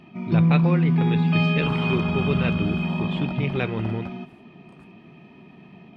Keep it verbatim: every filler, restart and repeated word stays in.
La parole est à Monsieur Sergio Coronado, pour soutenir l'amendement.